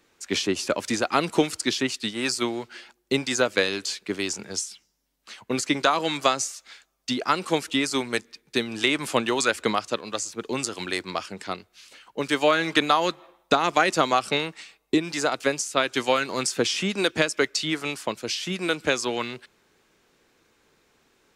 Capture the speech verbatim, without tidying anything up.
Geschichte, auf diese Ankunftsgeschichte Jesu in dieser Welt gewesen ist. Und es ging darum, was die Ankunft Jesu mit dem Leben von Josef gemacht hat und was es mit unserem Leben machen kann. Und wir wollen genau da weitermachen in dieser Adventszeit. Wir wollen uns verschiedene Perspektiven von verschiedenen Personen